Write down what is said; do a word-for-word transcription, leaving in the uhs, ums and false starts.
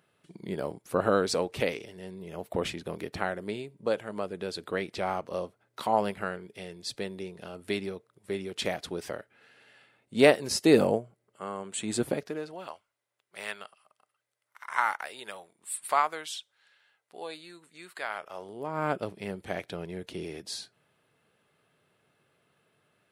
you know, for her is okay. And then, you know, of course, she's going to get tired of me. But her mother does a great job of calling her and, and spending uh, video video chats with her. Yet and still, um, she's affected as well. And I, you know, fathers, boy, you you've got a lot of impact on your kids.